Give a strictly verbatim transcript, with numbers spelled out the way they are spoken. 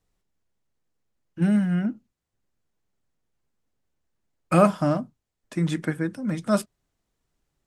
Uhum. Aham. Entendi perfeitamente. Nossa,